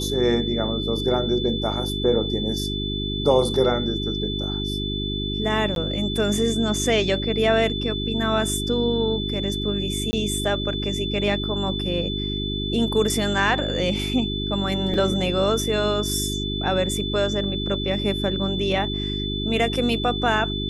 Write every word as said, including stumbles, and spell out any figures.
eh, digamos, dos grandes ventajas, pero tienes dos grandes desventajas. Claro, entonces no sé, yo quería ver qué opinabas tú, que eres publicista, porque sí quería como que incursionar eh, como en los negocios, a ver si puedo ser mi propia jefa algún día. Mira que mi papá